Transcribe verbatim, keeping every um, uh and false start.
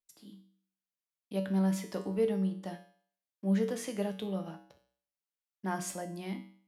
Jakmile si to uvědomíte, můžete si gratulovat. Následně